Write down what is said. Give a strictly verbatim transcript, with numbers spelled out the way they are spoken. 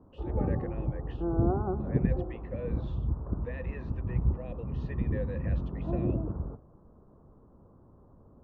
about economics, uh, and that's because that is the big problem sitting there that has to be solved.